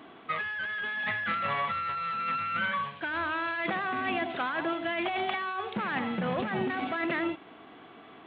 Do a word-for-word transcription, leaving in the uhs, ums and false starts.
കാടായ കാടുകളെല്ലാം കണ്ടു വന്നപ്പന